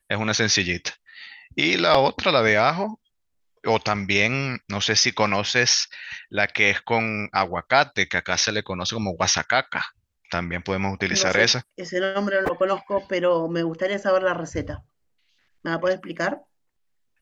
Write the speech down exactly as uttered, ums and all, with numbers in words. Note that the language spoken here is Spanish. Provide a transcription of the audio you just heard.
Es una sencillita. Y la otra, la de ajo, o también, no sé si conoces la que es con aguacate, que acá se le conoce como guasacaca. También podemos No utilizar sé, esa. ese nombre no lo conozco, pero me gustaría saber la receta. ¿Me la puedes explicar?